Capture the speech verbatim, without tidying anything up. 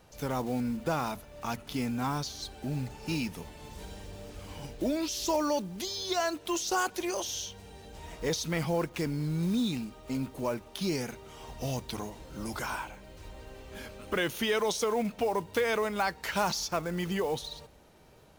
Nuestra bondad a quien has ungido. Un solo día en tus atrios es mejor que mil en cualquier otro lugar. Prefiero ser un portero en la casa de mi Dios